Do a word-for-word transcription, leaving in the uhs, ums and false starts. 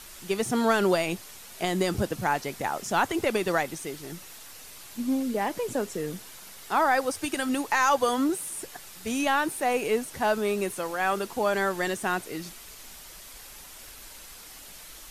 give it some runway, and then put the project out. So I think they made the right decision. Mm-hmm. Yeah, I think so too. All right. Well, speaking of new albums, Beyonce is coming. It's around the corner. Renaissance is